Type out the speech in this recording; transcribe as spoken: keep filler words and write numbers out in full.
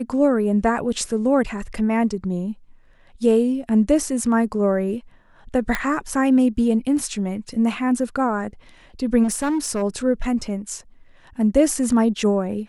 I glory in that which the Lord hath commanded me. Yea, and this is my glory, that perhaps I may be an instrument in the hands of God, to bring some soul to repentance. And this is my joy,